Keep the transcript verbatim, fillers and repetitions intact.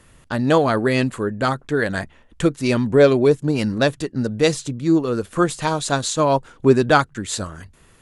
I know I ran for a doctor, and I took the umbrella with me and left it in the vestibule of the first house I saw with a doctor sign.